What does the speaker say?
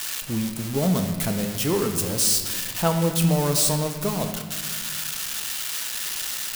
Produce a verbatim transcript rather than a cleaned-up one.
We woman can endure this, how much more a Son of God?